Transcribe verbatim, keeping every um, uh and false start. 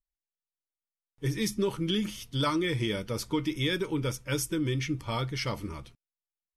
Es ist noch nicht lange her, dass Gott die Erde und das erste Menschenpaar geschaffen hat.